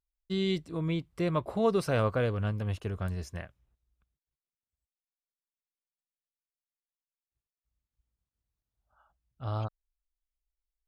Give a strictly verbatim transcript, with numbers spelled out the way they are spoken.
を見て、まあ、コードさえ分かれば何でも弾ける感じですね。あ